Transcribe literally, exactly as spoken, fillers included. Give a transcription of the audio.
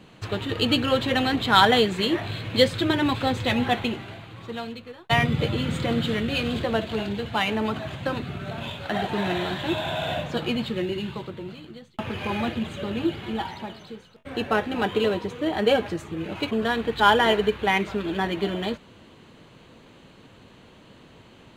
ఇది గ్రో చేయడం కానీ చాలా ఈజీ. జస్ట్ మనం ఒక స్టెమ్ కటింగ్ ఇలా ఉంది కదా, అండ్ ఈ స్టెమ్ చూడండి ఎంత వరకు ఉందో, పైన మొత్తం అద్దుకుంది అనమాట. సో ఇది చూడండి, ఇది ఇంకొకటి ఉంది. జస్ట్ అప్పుడు కొమ్మ తీసుకొని ఇలా కట్ చేసుకొని ఈ పార్ట్ని మట్టిలో వచ్చేస్తే అదే వచ్చేస్తుంది. ఓకే, ఇంకా ఇంకా చాలా ఆయుర్వేదిక్ ప్లాంట్స్ నా దగ్గర ఉన్నాయి.